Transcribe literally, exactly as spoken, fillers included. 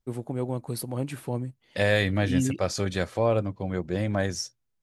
eu vou comer alguma coisa, tô morrendo de fome. É, imagina, você E passou o dia fora, não comeu bem, mas